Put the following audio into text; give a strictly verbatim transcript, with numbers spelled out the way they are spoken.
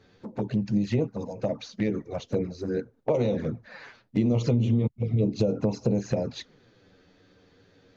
um pouco inteligente, ou não está a perceber o que nós estamos a. Whatever. E nós estamos mesmo já tão estressados